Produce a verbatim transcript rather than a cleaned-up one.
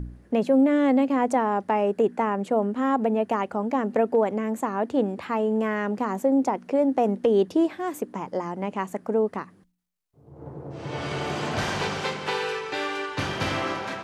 ในช่วงหน้านะคะจะไปติดตามชมภาพบรรยากาศของการประกวดนางสาวถิ่นไทยงามค่ะซึ่งจัดขึ้นเป็นปีที่ห้าสิบแปดแล้วนะคะสักครู่ค่ะ